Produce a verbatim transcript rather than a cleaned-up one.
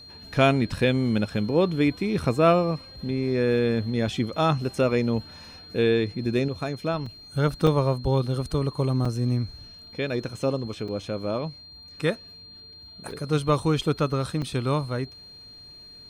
כאן איתכם מנחם ברוד, ואיתי חזר מהשבעה לצערנו ידידנו חיים פלם. ערב טוב הרב ברוד, ערב טוב לכל המאזינים. כן, היית חסר לנו בשבוע שעבר. כן. הקדוש ברוך הוא יש לו את הדרכים שלו, והיית